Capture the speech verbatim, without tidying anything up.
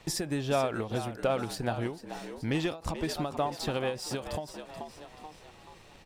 C'est déjà le résultat, le scénario, mais j'ai rattrapé ce matin, petit réveil à six heures trente.